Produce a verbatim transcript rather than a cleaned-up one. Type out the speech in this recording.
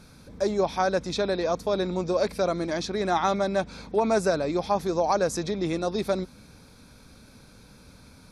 أي حالة شلل أطفال منذ أكثر من عشرين عاما، وما زال يحافظ على سجله نظيفا.